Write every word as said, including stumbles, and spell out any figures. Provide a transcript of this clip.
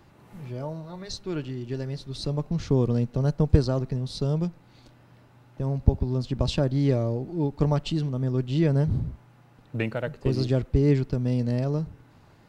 Já é uma mistura de, de elementos do samba com choro, né? Então não é tão pesado que nem o samba. Tem um pouco do lance de baixaria, o, o cromatismo na melodia, né? Bem característico. Coisas de arpejo também nela.